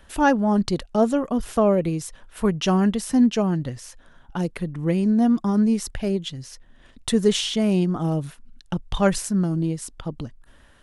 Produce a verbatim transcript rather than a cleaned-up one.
If I wanted other authorities for jaundice and jaundice, I could rain them on these pages, to the shame of a parsimonious public.